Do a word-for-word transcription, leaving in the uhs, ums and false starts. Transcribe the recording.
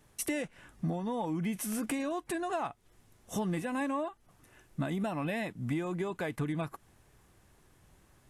して物を売り続けようっていうのが本音じゃないの？まあ今のね、美容業界取り巻く